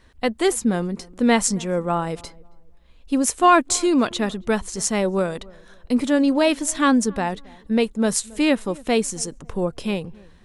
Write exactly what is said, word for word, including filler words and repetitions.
At this moment the messenger arrived. He was far too much out of breath to say a word, and could only wave his hands about and make the most fearful faces at the poor king.